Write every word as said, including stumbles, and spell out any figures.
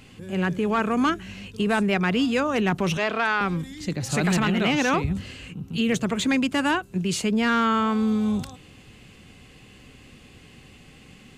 En la antigua Roma iban de amarillo, en la posguerra se casaban, se casaban de negro. De negro sí. Y nuestra próxima invitada diseña